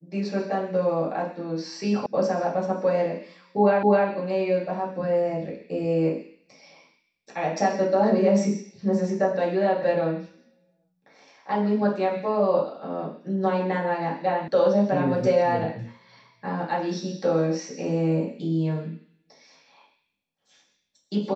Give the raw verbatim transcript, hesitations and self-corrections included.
disfrutando a tus hijos, o sea, vas a poder jugar, jugar con ellos, vas a poder eh, agacharte todavía si necesitan tu ayuda, pero al mismo tiempo uh, no hay nada garantizado. Todos Sí, esperamos llegar efectivamente. a, a viejitos eh, y, um, y